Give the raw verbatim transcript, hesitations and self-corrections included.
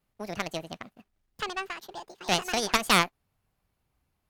屋主他们只有这间房子，他没办法去别的地方。对，所以当下